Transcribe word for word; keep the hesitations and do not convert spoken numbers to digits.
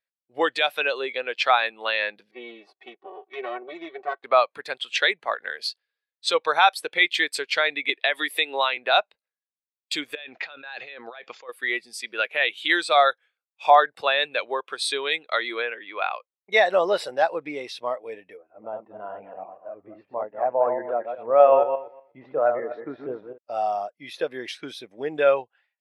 we're definitely going to try and land these people, you know, and we've even talked about potential trade partners. So perhaps the Patriots are trying to get everything lined up to then come at him right before free agency, be like, hey, here's our hard plan that we're pursuing. Are you in or are you out? Yeah, no, listen, that would be a smart way to do it. I'm not denying it. That would be smart to have all your ducks in a row. You still have your exclusive, uh, you still have your exclusive window